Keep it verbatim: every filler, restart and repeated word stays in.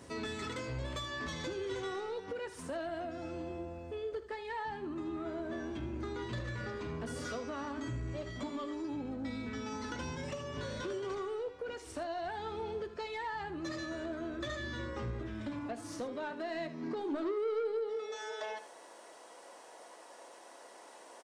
No coração de quem ama, a saudade é como a luz. No coração de quem ama, a saudade é como a luz.